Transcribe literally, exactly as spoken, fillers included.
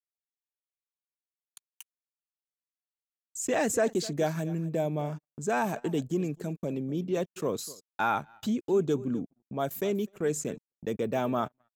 Sai a sake shiga hannun dama, za a haɗu da ginin kamfanin Media Trust a P O W Mafeani Crescent daga dama.